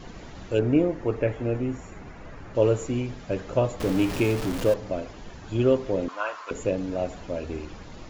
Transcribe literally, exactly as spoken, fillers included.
A new protectionist policy had caused the Nikkei to drop by zero point nine percent last Friday.